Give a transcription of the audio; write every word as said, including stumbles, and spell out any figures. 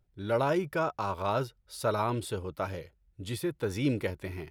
لڑائی کا آغاز سلام سے ہوتا ہے جسے تزیم کہتے ہیں۔